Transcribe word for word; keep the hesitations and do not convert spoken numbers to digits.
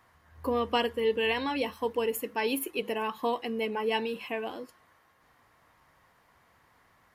Como parte del programa viajó por ese país y trabajó en The Miami Herald.